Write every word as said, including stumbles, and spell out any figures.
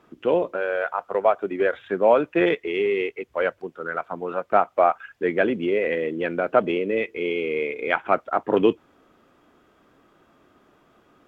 Eh, ha provato diverse volte e, e poi appunto nella famosa tappa del Galibier eh, gli è andata bene e, e ha, fatto, ha prodotto